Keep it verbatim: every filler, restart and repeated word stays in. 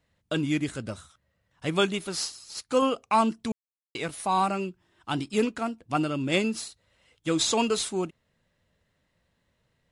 in hierdie gedig. Hy wil die verskil aantoon, die ervaring aan die een kant, wanneer 'n mens jou sondes voor